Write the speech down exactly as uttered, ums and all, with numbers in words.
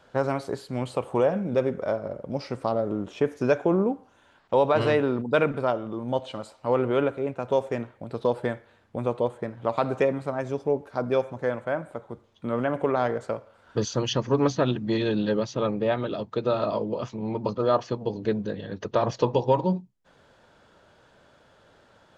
كذا مثلا اسمه مستر فلان، ده بيبقى مشرف على الشيفت ده كله. هو بقى زي امم. المدرب بتاع الماتش مثلا، هو اللي بيقول لك ايه، انت هتقف هنا وانت هتقف هنا وانت هتقف هنا، لو حد تعب مثلا عايز يخرج حد يقف مكانه، فاهم؟ فكنت كنا بنعمل كل حاجه سوا. بس مش المفروض مثلا اللي, بي... اللي مثلا بيعمل او كده او واقف من المطبخ ده بيعرف يطبخ جدا؟ يعني انت بتعرف تطبخ برضه؟